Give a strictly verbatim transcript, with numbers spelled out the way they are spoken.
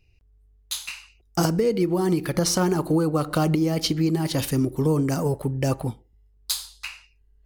Abedi Bwanika tasaana kuweebwa kkaadi ya kibiina kyaffe mu kulonda okuddako.